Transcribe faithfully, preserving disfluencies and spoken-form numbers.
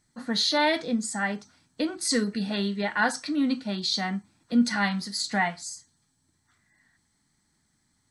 for shared insight into behaviour as communication in times of stress.